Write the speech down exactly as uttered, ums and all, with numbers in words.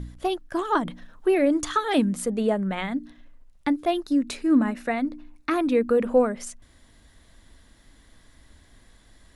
"Thank God! We are in time," said the young man. "And thank you too, my friend, and your good horse."